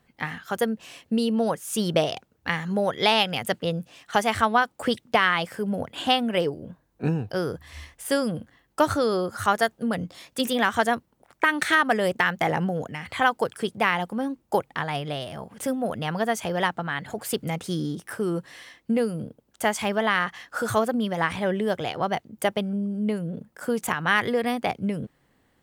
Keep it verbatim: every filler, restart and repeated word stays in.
อ่าเขาจะมีโหมดสี่แบบอ่าโหมดแรกเนี่ยจะเป็นเขาใช้คำว่า quick dye คือโหมดแห้งเร็วเออซึ่งก็คือเขาจะเหมือนจริงๆแล้วเขาจะตั้งค่ามาเลยตามแต่ละโหมดนะถ้าเรากด quick dye เราก็ไม่ต้องกดอะไรแล้วซึ่งโหมดเนี้ยมันก็จะใช้เวลาประมาณหกสิบนาทีคือหนึ่งจะใช้เวลาคือเขาจะมีเวลาให้เราเลือกแหละว่าแบบจะเป็นหนึ่งคือสามารถเลือกได้ตั้งแต่หนึ่ง